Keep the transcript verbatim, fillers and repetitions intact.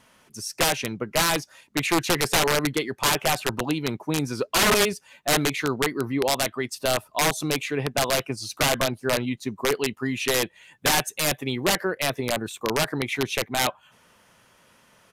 discussion. But guys, make sure to check us out wherever you get your podcast or Believe in Queens as always, and make sure to rate, review, all that great stuff. Also make sure to hit that like and subscribe button here on YouTube. Greatly appreciate it. That's Anthony Recker, Anthony underscore Recker. Make sure to check him out